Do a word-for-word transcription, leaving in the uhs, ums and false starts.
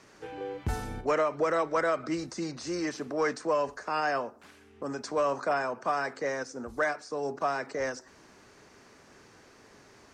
What up, what up, what up, B T G? It's your boy twelve Kyle from the twelve Kyle podcast and the Rap Soul podcast.